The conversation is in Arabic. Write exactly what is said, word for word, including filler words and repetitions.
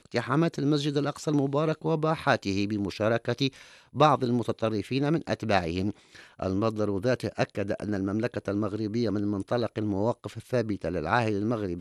اقتحامات المسجد الأقصى المبارك وباحاته بمشاركة بعض المتطرفين من أتباعهم. المصدر ذاته أكد أن المملكة المغربية من منطلق المواقف الثابتة للعاهل المغربي